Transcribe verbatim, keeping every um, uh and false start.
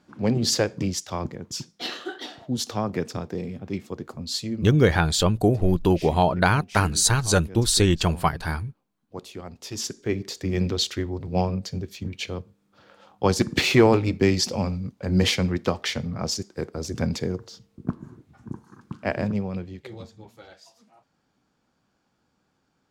When you set these targets, whose targets are they? Are they for the consumer? Những người hàng xóm cũ Hutu của họ đã tàn sát dân Tutsi trong vài tháng. What you anticipate the industry would want in the future, or is it purely based on emission reduction as it as it entails? Any one of you can. Who wants to go first?